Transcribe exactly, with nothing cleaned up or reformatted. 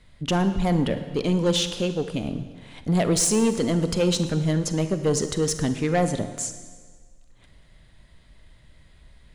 John Pender, the English cable king, and had received an invitation from him to make a visit to his country residence.